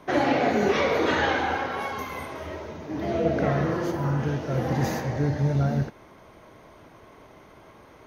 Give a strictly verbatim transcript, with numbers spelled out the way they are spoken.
Sunday का दृश्य देखने लायक।